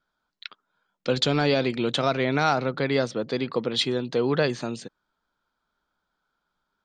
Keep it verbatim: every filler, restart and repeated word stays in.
Pertsonaiarik lotsagarriena harrokeriaz beteriko presidente hura izan zen.